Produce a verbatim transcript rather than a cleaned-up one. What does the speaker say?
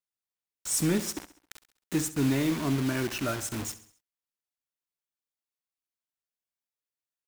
Smith is the name on the marriage license.